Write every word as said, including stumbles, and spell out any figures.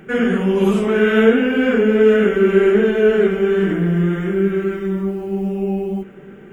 Deus meu.